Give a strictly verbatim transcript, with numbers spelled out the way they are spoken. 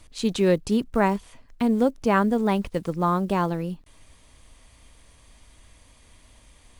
She drew a deep breath and looked down the length of the long gallery.